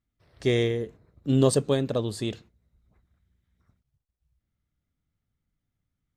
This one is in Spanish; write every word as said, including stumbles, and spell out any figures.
que no se pueden traducir.